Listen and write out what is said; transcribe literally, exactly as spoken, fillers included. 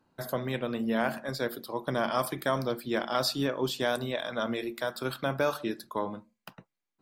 van meer dan een jaar en zij vertrokken naar Afrika om dan via Azië, Oceanië en Amerika terug naar België te komen.